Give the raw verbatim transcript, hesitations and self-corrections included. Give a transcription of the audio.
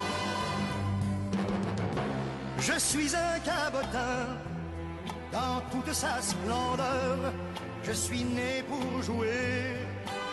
Je suis un cabotin dans toute sa splendeur. Je suis né pour jouer